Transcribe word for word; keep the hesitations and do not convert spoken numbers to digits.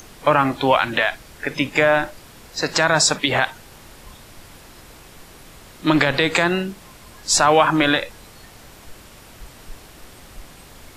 orang tua Anda ketika secara sepihak menggadaikan sawah milik